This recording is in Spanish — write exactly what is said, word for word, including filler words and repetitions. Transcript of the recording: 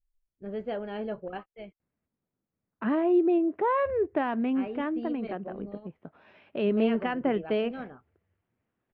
No sé si alguna vez lo jugaste. Ay, me encanta, me Ahí encanta, sí me me encanta. Uy, toqué pongo esto. Eh, me Me encanta el competitiva, si TEG. no, no.